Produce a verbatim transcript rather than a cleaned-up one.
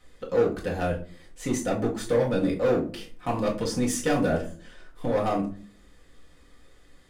Och det här sista bokstaven i Oak hamnar på sniskan där. Och han